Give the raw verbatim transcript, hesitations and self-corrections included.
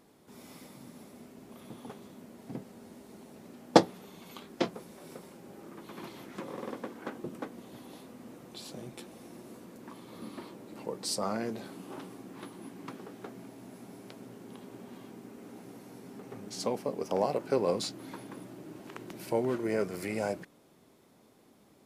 Sink. Port side. Sofa with a lot of pillows. Forward we have the V I P.